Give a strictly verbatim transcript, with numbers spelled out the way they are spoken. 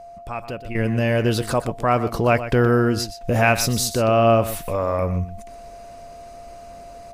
popped up here and there. There's a couple private collectors that have some stuff. Um,